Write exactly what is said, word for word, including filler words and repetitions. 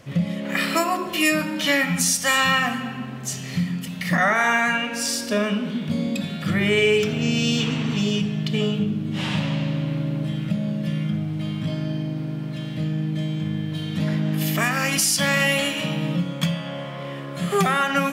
I hope you can stand the constant greeting. If I say run away,